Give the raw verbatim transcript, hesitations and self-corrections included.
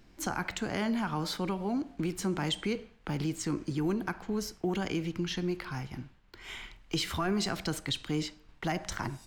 zur aktuellen Herausforderung, wie zum Beispiel bei Lithium-Ionen-Akkus oder ewigen Chemikalien. Ich freue mich auf das Gespräch. Bleibt dran!